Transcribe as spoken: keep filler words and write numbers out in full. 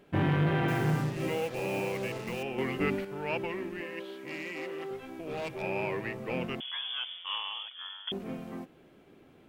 Nobody knows the trouble we see. What are we gonna do?